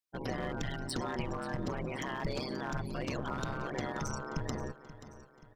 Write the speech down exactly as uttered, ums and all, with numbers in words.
twenty-one when you're had enough, but you honest.